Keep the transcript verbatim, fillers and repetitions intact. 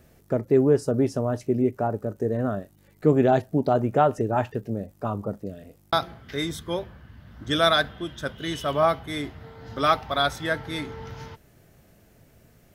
करते हुए सभी समाज के लिए कार्य करते रहना है, क्योंकि राजपूत आदिकाल से राष्ट्र हित में काम करते आए हैं। तेईस को जिला राजपूत क्षत्रिय सभा की ब्लॉक परासिया की